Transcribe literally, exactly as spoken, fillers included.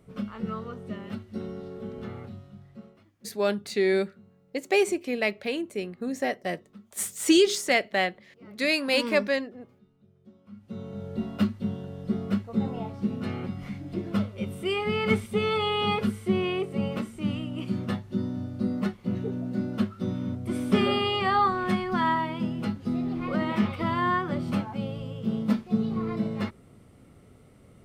I'm almost done. Just want to... It's basically like painting. Who said that? Siege said that. Yeah. Doing makeup mm. and... It's easy to see, it's easy to see. To see only white where color should be.